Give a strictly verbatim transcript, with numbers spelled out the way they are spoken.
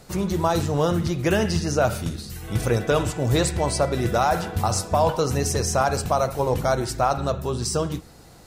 Fim de mais um ano de grandes desafios. Enfrentamos com responsabilidade as pautas necessárias para colocar o Estado na posição de